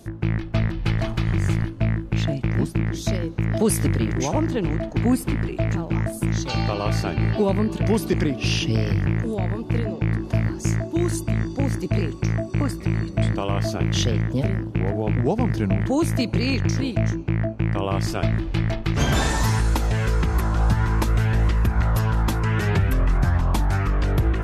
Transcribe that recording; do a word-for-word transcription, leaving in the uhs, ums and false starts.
Pusti priču. U ovom trenutku. Pusti priču. Talasanje. U ovom trenutku. Pusti priču. U ovom trenutku. Pusti. Pusti priču. Pusti priču. Talasanje. Šetnja. U ovom, u ovom trenutku. Pusti priču. Priču. Talasanje.